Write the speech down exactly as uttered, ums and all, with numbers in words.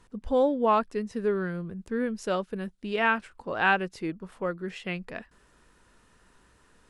The Pole walked into the room and threw himself in a theatrical attitude before Grushenka.